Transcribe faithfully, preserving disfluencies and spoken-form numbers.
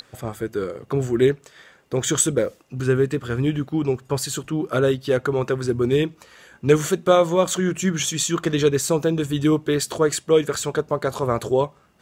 Enfin, en fait, euh, comme vous voulez. Donc sur ce, bah, vous avez été prévenu du coup. Donc pensez surtout à liker, à commenter, à vous abonner. Ne vous faites pas avoir sur YouTube. Je suis sûr qu'il y a déjà des centaines de vidéos P S trois Exploit version quatre point quatre-vingt-trois.